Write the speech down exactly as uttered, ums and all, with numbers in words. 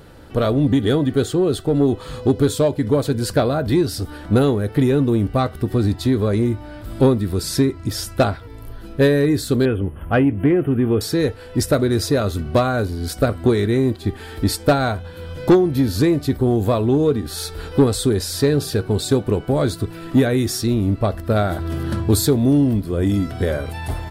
para um bilhão de pessoas, como o pessoal que gosta de escalar diz. Não, é criando um impacto positivo aí onde você está. É isso mesmo, aí dentro de você, estabelecer as bases, estar coerente, estar condizente com os valores, com a sua essência, com o seu propósito, e aí sim impactar o seu mundo aí perto.